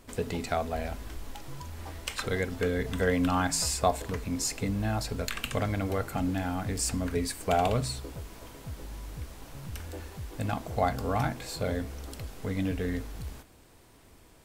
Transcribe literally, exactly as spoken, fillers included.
the detailed layer. So we've got a very, very nice soft looking skin now. So that what I'm going to work on now is some of these flowers. They're not quite right, so we're going to do